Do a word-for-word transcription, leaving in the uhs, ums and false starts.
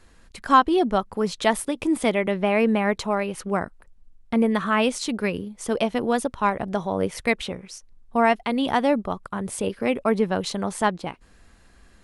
To copy a book was justly considered a very meritorious work, and in the highest degree so if it was a part of the Holy Scriptures, or of any other book on sacred or devotional subject.